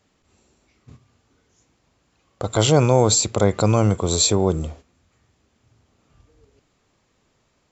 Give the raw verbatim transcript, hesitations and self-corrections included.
покажи новости про экономику за сегодня